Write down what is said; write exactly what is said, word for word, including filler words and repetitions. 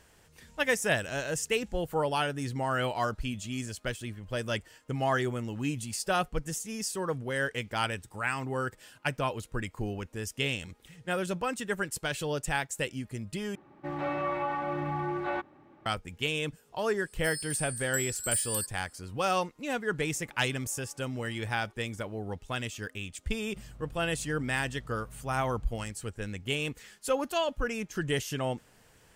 Like I said, a, a staple for a lot of these Mario R P Gs, especially if you played like the Mario and Luigi stuff, but to see sort of where it got its groundwork, I thought was pretty cool with this game. Now, there's a bunch of different special attacks that you can do throughout the game. All of your characters have various special attacks as well. You have your basic item system where you have things that will replenish your H P, replenish your magic or flower points within the game. So it's all pretty traditional